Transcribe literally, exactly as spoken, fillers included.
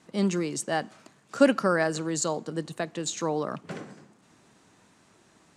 injuries that could occur as a result of the defective stroller.